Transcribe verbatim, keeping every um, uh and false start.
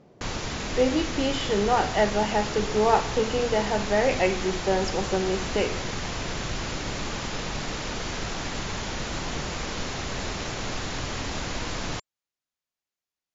Baby P should not ever have to grow up thinking that her very existence was a mistake.